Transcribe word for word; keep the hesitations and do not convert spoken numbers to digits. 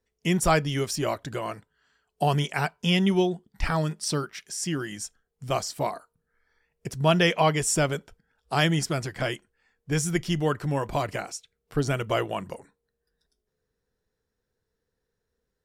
inside the U F C Octagon on the a- annual Talent Search series thus far. It's Monday, August seventh. I am E. Spencer Kite. This is the Keyboard Kimura podcast presented by OneBone.